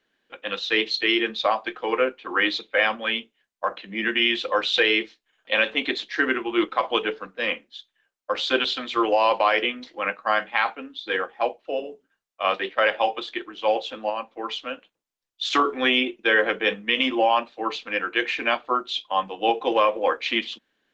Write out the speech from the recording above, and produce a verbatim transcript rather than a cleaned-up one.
in a safe state in South Dakota to raise a family. Our communities are safe. And I think it's attributable to a couple of different things. Our citizens are law-abiding. When a crime happens, they are helpful. Uh, they try to help us get results in law enforcement. Certainly, there have been many law enforcement interdiction efforts on the local level. Our chiefs